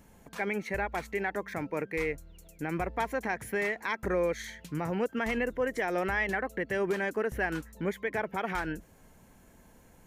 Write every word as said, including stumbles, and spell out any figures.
Upcoming সেরা পাঁচটি নাটক সম্পর্কে। নাম্বার পাঁচে থাকছে আক্রোশ। মাহমুদ মাহিনের পরিচালনায় নাটকটিতে অভিনয় করেছেন মুশফিকার ফারহান।